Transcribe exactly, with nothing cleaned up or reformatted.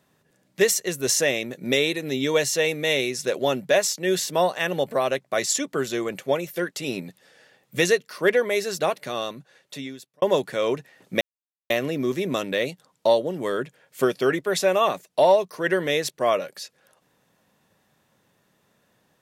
This is the same Made in the U S A maze that won Best New Small Animal Product by SuperZoo in twenty thirteen. Visit critter mazes dot com to use promo code Manly Movie Monday, all one word, for thirty percent off all Critter Maze products.